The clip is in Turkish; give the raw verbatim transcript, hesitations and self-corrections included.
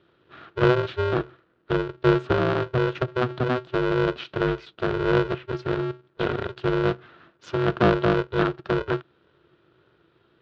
Onun dışında insan olarak ben birçok noktada kendimi yetiştirmek istiyorum. Nedir? Mesela kendi sınıf gördüğüm yaptığımda